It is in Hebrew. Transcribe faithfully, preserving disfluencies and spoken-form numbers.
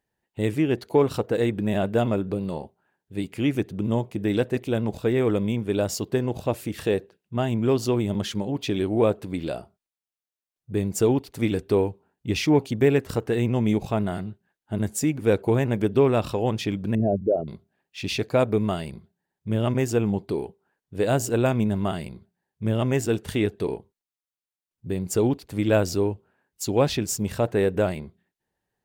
העביר את כל חטאי בני האדם על בנו, והקריב את בנו כדי לתת לנו חיי עולמים ולעשותנו חפי חטא. מה אם לא זוהי המשמעות של אירוע הטבילה? באמצעות טבילתו, ישוע קיבל את חטאינו מיוחנן, הנציג והכהן הגדול האחרון של בני האדם, ששקע במים, מרמז על מותו, ואז עלה מן המים, מרמז על תחייתו. באמצעות טבילה זו, צורה של סמיכת הידיים,